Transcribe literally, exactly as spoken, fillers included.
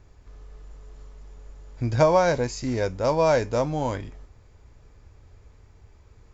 давай россия давай домой